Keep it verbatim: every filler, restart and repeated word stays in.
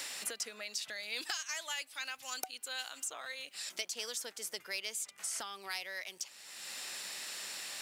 It's too mainstream. I like pineapple on pizza. I'm sorry. That Taylor Swift is the greatest songwriter and